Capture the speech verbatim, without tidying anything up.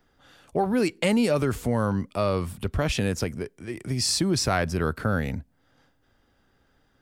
or really any other form of depression. It's like the, the, these suicides that are occurring.